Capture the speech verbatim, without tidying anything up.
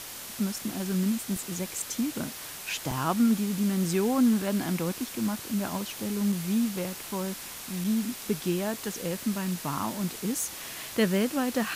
müssten also mindestens sechs Tiere sterben. Diese Dimensionen werden einem deutlich gemacht in der Ausstellung, wie wertvoll, wie begehrt das Elfenbein war und ist. Der weltweite